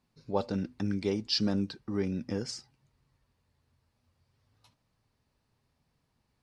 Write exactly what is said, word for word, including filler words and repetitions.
What an engagement ring is?